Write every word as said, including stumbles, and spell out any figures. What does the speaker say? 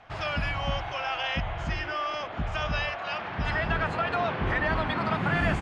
Léo pour l'arrêt, sinon ça va être la...ディフェンダーがスライド。ヘレアの見事なプレーです。